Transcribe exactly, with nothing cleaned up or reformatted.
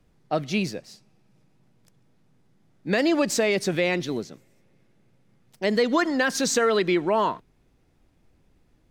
of Jesus. Many would say it's evangelism, and they wouldn't necessarily be wrong.